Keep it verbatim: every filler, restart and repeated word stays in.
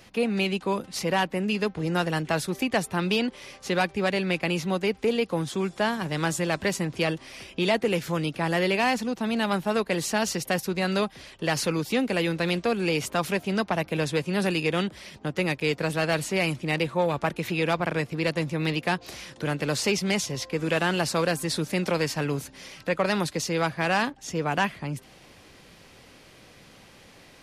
qué médico será atendido, pudiendo adelantar sus citas. También se va a activar el mecanismo de teleconsulta, además de la presencial y la telefónica. La delegada de Salud también ha avanzado que el S A S está estudiando la solución que el Ayuntamiento le está ofreciendo para que los vecinos de Liguerón no tengan que trasladarse a Encinarejo o a Parque Figueroa para recibir atención médica durante los seis meses que durarán las obras de su centro de salud. Recordemos que se bajará, se baraja